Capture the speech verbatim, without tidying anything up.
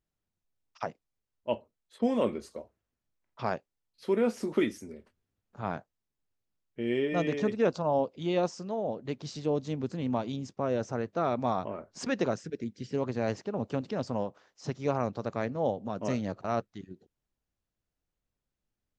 はい。あ、そうなんですか。はい。それはすごいですね。はい。なんで、基本的ええ、にはその家康の歴史上人物にまあインスパイアされた、まあ、はすべてがすべて一致してるわけじゃないですけども、基本的にはその関ヶ原の戦いのまあい、はい。前夜からっていう